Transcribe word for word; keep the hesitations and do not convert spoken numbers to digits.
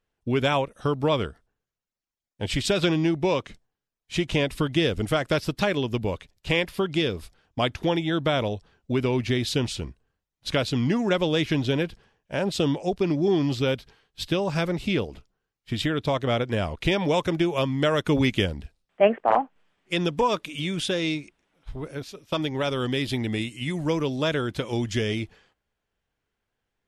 without her brother. And she says in a new book, she can't forgive. In fact, that's the title of the book, Can't Forgive, My twenty-year Battle with O J. Simpson. It's got some new revelations in it and some open wounds that still haven't healed. She's here to talk about it now. Kim, welcome to America Weekend. Thanks, Paul. In the book, you say something rather amazing to me. You wrote a letter to O J